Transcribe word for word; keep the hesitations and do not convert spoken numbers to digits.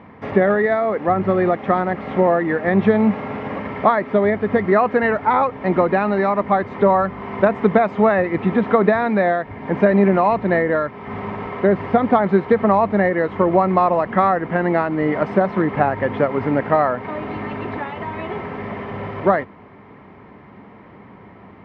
Stereo, it runs all the electronics for your engine. Alright, so we have to take the alternator out and go down to the auto parts store. That's the best way. If you just go down there and say I need an alternator, there's sometimes there's different alternators for one model of car depending on the accessory package that was in the car. Oh, you mean like you tried already? Right.